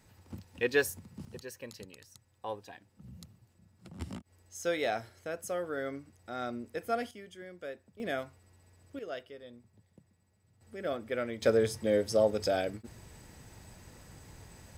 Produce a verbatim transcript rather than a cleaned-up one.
It just, it just continues all the time. So yeah, that's our room. Um, it's not a huge room, but, you know, we like it, and we don't get on each other's nerves all the time.